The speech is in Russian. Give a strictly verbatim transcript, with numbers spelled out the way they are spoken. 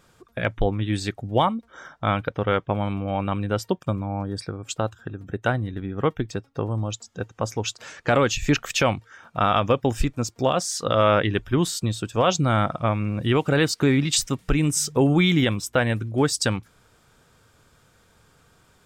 Apple Music One, которая, по-моему, нам недоступна, но если вы в Штатах или в Британии или в Европе где-то, то вы можете это послушать. Короче, фишка в чем? В Apple Fitness Plus или Plus, не суть важно, его королевское величество принц Уильям станет гостем